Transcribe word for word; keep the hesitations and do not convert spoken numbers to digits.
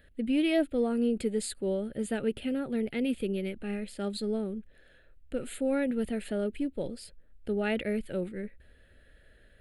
The beauty of belonging to this school is that we cannot learn anything in it by ourselves alone, but for and with our fellow pupils, the wide earth over.